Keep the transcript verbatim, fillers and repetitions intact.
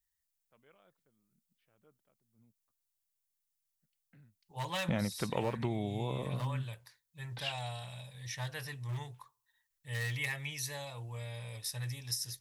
طب ايه رأيك في الشهادات بتاعت البنوك؟ والله يعني بص، بتبقى برضو يعني هقول لك انت، شهادات البنوك آه، ليها ميزة، وصناديق الاستثمار